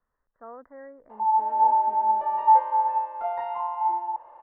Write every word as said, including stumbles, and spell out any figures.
Solitary and sorely smitten case.